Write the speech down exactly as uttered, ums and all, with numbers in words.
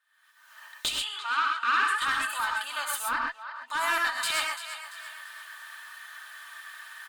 ચીનમાં આ સ્થાનિક વાનગીનો સ્વાદ ભયાનક છે.